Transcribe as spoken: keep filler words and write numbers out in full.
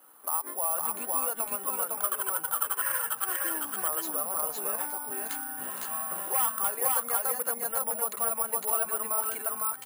Aku aja aku gitu ya teman-teman teman-teman. Males banget males aku, banget ya. aku ya. Wah kalian Wah, ternyata benar-benar membuat kolam mandi bola di rumah kita.